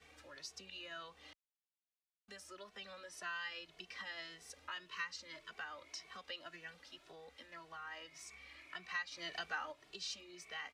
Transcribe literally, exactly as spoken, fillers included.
for the studio. This little thing on the side because I'm passionate about helping other young people in their lives. I'm passionate about issues that